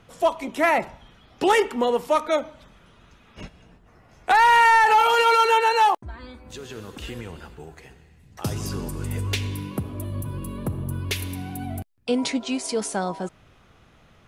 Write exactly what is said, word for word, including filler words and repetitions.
Fucking cat. Blink, motherfucker. Hey, no, no, no, no, no, no. JoJo no Kimyō na Bouken. Ice over him. Introduce yourself as